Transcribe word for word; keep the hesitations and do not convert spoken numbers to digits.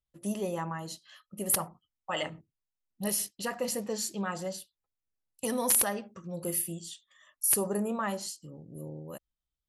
partilha e há mais motivação. Olha, mas já que tens tantas imagens, eu não sei, porque nunca fiz, sobre animais. Eu, eu